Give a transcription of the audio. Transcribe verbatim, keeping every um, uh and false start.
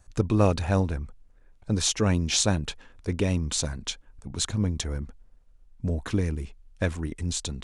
The blood held him, and the strange scent, the game scent, that was coming to him, more clearly every instant.